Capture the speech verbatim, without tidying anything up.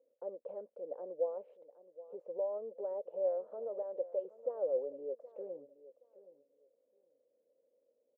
Unkempt and unwashed, his long black hair hung around a face sallow in the extreme.